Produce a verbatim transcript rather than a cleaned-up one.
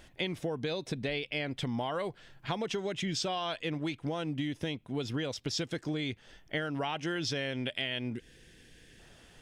in for Bill today and tomorrow. How much of what you saw in week one do you think was real, specifically Aaron Rodgers and and